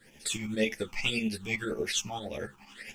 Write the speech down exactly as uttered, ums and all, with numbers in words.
to make the panes bigger or smaller.